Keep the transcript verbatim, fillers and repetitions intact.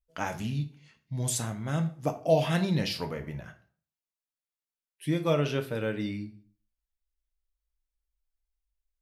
قوی، مصمم و آهنینش رو ببینن. توی گاراژ فراری